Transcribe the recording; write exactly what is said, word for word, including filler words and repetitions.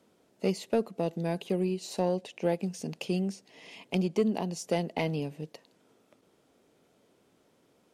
They spoke about Mercury, salt, dragons and kings, and he didn't understand any of it.